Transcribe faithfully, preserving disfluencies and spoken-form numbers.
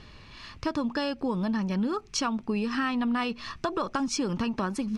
Theo thống kê của Ngân hàng Nhà nước, trong quý hai năm nay, tốc độ tăng trưởng thanh toán dịch